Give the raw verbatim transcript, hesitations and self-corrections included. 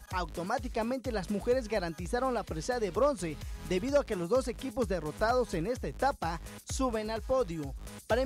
Automáticamente las mujeres garantizaron la presea de bronce debido a que los dos equipos derrotados en esta etapa suben al podio.